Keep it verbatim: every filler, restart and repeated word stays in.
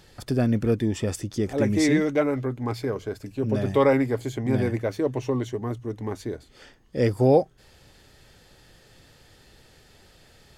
Αυτή ήταν η πρώτη ουσιαστική εκτίμηση. Αλλά και δεν κάνανε προετοιμασία ουσιαστική. Οπότε ναι. τώρα είναι και αυτή σε μια ναι. διαδικασία όπως όλες οι ομάδες προετοιμασίας. Εγώ